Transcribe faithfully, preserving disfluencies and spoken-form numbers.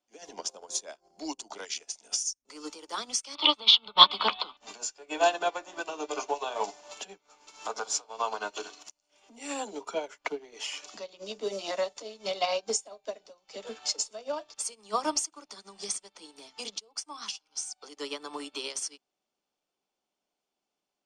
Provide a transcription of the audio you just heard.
Gyvenimas namuose būtų gražesnis. Gailutė ir Danius keturiasdešimt du metai kartu. Viską gyvenime vadybina dabar žmona jau. Taip. Bet dar savo nuomonę turi. Ne, nu ką aš turėsiu. Galimybių nėra, tai neleidi sau per daug ir susvajoti. Senjorams įkurta nauja svetainė ir džiaugsmo ašaros. Laidoje Namų idėja su